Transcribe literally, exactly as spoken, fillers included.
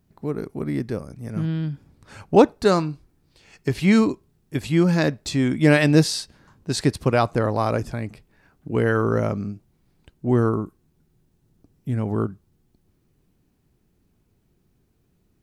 What what are you doing? You know, mm. what um, if you if you had to, you know, and this this gets put out there a lot, I think, where um, we're, you know, we're